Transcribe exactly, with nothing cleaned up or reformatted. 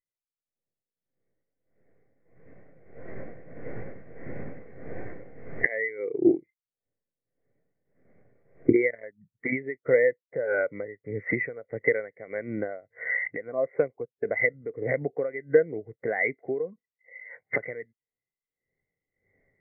ايوه قول. هي دي ذكريات آه، ما تتنسيش. انا فاكر انا كمان آه، لان انا اصلا كنت بحب كنت بحب الكوره جدا وكنت لعيب كوره. فكانت